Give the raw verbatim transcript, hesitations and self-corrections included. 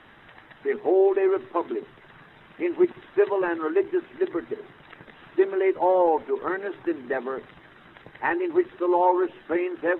Behold a republic in which civil and religious liberties stimulate all to earnest endeavor, and in which the law restrains every